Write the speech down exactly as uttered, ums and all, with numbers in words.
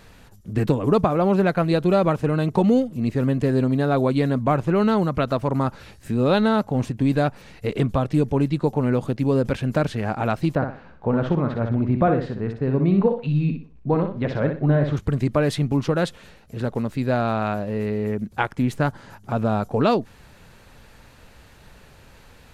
de toda Europa. Hablamos de la candidatura Barcelona en Comú, inicialmente denominada Guayen Barcelona, una plataforma ciudadana constituida eh, en partido político con el objetivo de presentarse a, a la cita con las urnas, las municipales de este domingo. Y bueno, ya saben, una de sus principales impulsoras es la conocida eh, activista Ada Colau.